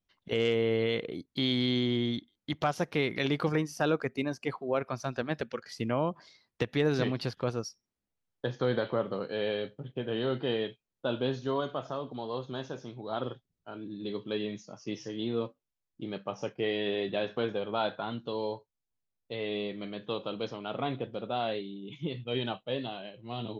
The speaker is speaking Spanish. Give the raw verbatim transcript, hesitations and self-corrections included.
Eh, y, y pasa que el League of Legends es algo que tienes que jugar constantemente, porque si no, te pierdes de Sí, muchas cosas. estoy de acuerdo, eh, porque te digo que tal vez yo he pasado como dos meses sin jugar al League of Legends así seguido y me pasa que ya después de verdad de tanto eh, me meto tal vez a una ranked, ¿verdad? Y doy una pena, hermano,